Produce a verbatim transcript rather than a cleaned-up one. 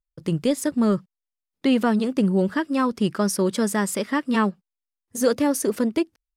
tình tiết giấc mơ. Tùy vào những tình huống khác nhau thì con số cho ra sẽ khác nhau. Dựa theo sự phân tích,